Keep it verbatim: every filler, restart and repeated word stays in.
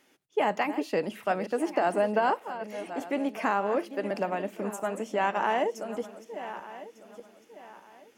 Ja, danke schön. Ich freue mich, dass ich da sein darf. Ich bin die Caro, ich bin mittlerweile fünfundzwanzig Jahre alt und ich